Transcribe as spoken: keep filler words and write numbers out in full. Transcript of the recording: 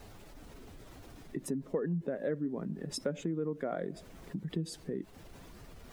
It's important that everyone, especially little guys, can participate.